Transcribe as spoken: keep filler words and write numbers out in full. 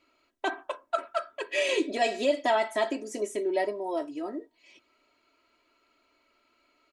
Yo ayer estaba chata y puse mi celular en modo avión.